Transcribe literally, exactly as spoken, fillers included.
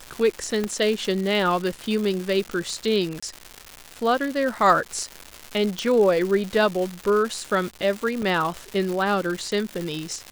quick sensation now the fuming vapor stings, flutter their hearts, and joy redoubled bursts from every mouth in louder symphonies.